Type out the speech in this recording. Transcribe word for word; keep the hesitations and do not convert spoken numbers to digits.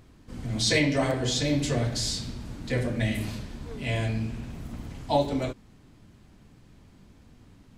You know, same drivers, same trucks, different name, and ultimately